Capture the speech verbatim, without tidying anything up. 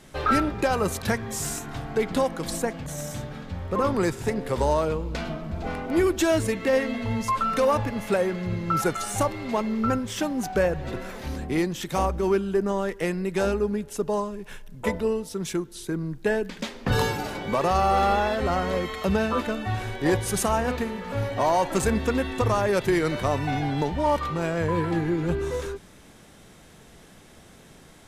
In Dallas, Texas, they talk of sex, but only think of oil. New Jersey dames go up in flames if someone mentions bed. In Chicago, Illinois, any girl who meets a boy giggles and shoots him dead. But I like America, its society offers infinite variety, and come what may,